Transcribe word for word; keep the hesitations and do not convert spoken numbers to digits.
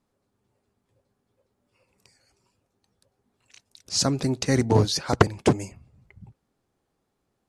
Something terrible is happening to me.